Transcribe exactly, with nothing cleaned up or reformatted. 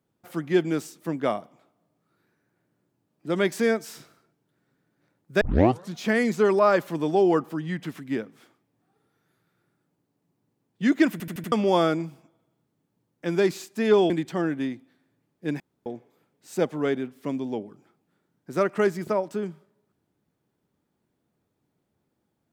forgiveness from God. Does that make sense? They have to change their life for the Lord for you to forgive. You can forgive someone and they still in eternity in hell separated from the Lord. Is that a crazy thought too?